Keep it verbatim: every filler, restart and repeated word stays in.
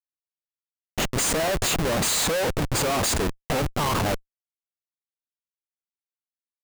She said she was so exhausted and tired.